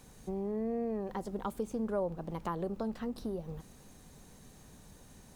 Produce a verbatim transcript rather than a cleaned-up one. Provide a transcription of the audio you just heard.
อืมอาจจะเป็นออฟฟิศซินโดรมกับเป็นอาการเริ่มต้นข้างเคียง